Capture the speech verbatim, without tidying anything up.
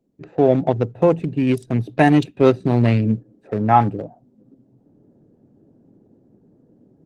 form of the Portuguese and Spanish personal name Fernando.